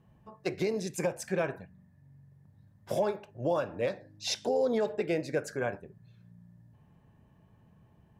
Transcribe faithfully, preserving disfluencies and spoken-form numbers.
で現実が作られてる。ポイントワンね。思考によって現実が作られてる。